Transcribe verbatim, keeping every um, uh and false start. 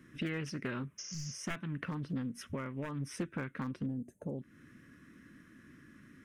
years ago, seven continents were one supercontinent called